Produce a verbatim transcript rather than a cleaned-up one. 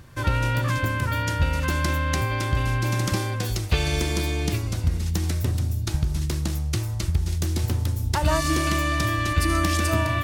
À lundi, touche ton